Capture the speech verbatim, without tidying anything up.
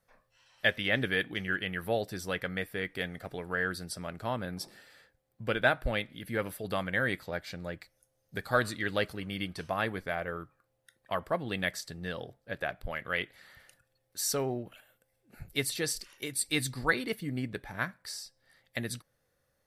at the end of it, when you're in your vault, is like a mythic and a couple of rares and some uncommons. But at that point, if you have a full Dominaria collection, like the cards that you're likely needing to buy with that are are probably next to nil at that point, right? So it's just it's it's great if you need the packs, and it's